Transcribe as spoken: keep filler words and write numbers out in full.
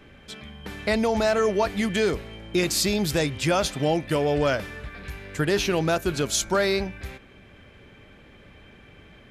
And no matter what you do, it seems they just won't go away. Traditional methods of spraying,